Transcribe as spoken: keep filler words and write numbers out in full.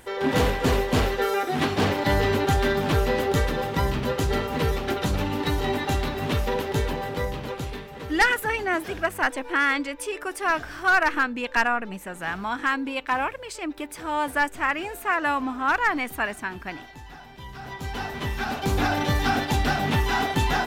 لحظه‌های نزدیک به ساعت پنج تیک و تاک ها را هم بیقرار می سازم. ما هم بیقرار میشیم که تازه ترین سلام ها را نثارتان کنیم.